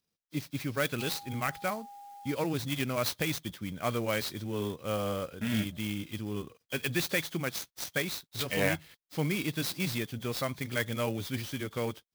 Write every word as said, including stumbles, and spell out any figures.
if, if you write a list in Markdown, you always need, you know, a space between. Otherwise, it will uh, mm. the the it will. Uh, this takes too much space. So for yeah. me, for me, it is easier to do something like, you know, with Visual Studio Code.